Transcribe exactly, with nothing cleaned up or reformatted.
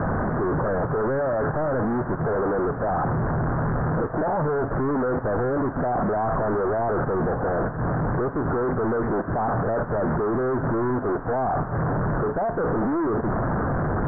Okay, so there are a ton of uses for them in the shop. The small hole screw makes a handy stop block on your water table fence. This is great for making stop cuts like gators, greens, and slots. It's also convenient